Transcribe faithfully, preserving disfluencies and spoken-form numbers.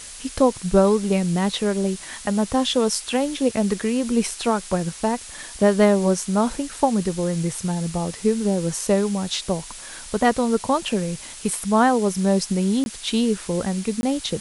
He talked boldly and naturally, and Natásha was strangely and agreeably struck by the fact that there was nothing formidable in this man about whom there was so much talk, but that on the contrary his smile was most naive, cheerful, and good-natured.